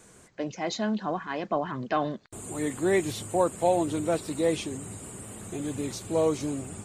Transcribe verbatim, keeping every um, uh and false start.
並且商討下一步行動。We agreed to support Poland's investigation into the explosion